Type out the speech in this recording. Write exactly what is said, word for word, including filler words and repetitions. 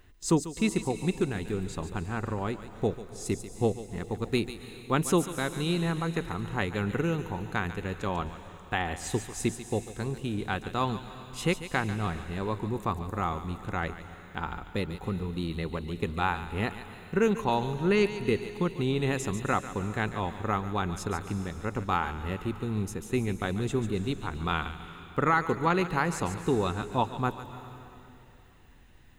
ศุกร์ที่สิบหกมิถุนายนสองพันห้าร้อยหกสิบหกเนี่ยปกติวันศุกร์แบบนี้นะมักจะถามไถ่กันเรื่องของการจราจรแต่ศุกร์สิบหกทั้งทีอาจจะต้องเช็คกันหน่อยนะว่าคุณผู้ฟังของเรามีใครเป็นคนดวงดีในวันนี้กันบ้างเนี่ยเรื่องของเลขเด็ดงวดนี้นะฮะสำหรับผลการออกรางวัลสลากกินแบ่งรัฐบาลนะที่เพิ่งเสร็จสิ้นกันไปเมื่อช่วงเย็นที่ผ่านมาปรากฏว่าเลขท้ายสองตัวฮะออกมา